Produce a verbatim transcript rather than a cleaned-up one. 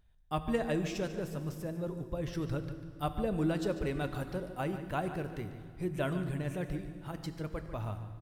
आपल्या आयुष्यातल्या समस्यांवर उपाय शोधत आपल्या मुलाच्या प्रेमाखातर आई काय करते हे जाणून घेण्यासाठी हा चित्रपट पहा.